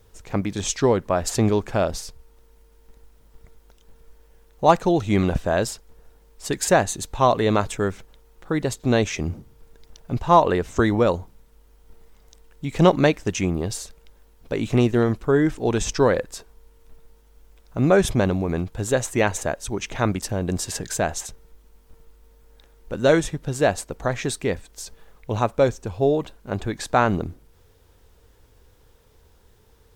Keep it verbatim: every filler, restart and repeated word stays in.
can be destroyed by a single curse. Like all human affairs, success is partly a matter of predestination and partly of free will. You cannot make the genius, but you can either improve or destroy it. And most men and women possess the assets which can be turned into success. But those who possess the precious gifts will have both to hoard and to expand them.